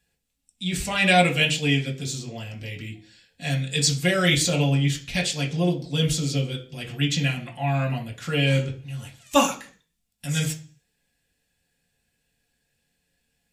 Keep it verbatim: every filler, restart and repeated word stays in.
You find out eventually that this is a lamb baby, and it's very subtle. You catch like little glimpses of it, like reaching out an arm on the crib. And you're like, fuck! And then